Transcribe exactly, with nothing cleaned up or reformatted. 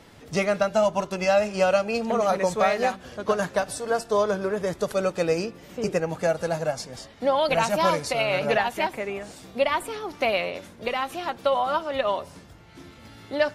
Llegan tantas oportunidades y ahora mismo nos acompaña con las cápsulas todos los lunes de Esto Fue Lo Que Leí, sí. Y tenemos que darte las gracias. No, gracias, gracias por a ustedes. Eso, gracias, queridos. Gracias a ustedes. Gracias a todos los... los